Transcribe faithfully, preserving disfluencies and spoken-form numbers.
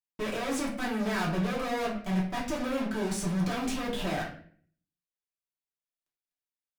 Your ears are funny now, but you'll grow an affected little goose if you don't take care.